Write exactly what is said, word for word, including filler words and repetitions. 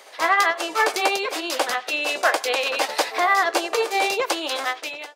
Happy birthday, happy birthday, happy birthday, happy birthday.